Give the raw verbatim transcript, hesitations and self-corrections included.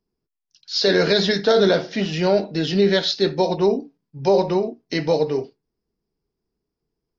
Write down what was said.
C'est le résultat de la fusion des universités Bordeaux, Bordeaux et Bordeaux.